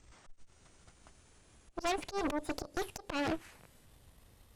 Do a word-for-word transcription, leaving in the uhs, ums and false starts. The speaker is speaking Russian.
Женские бутики из Китая.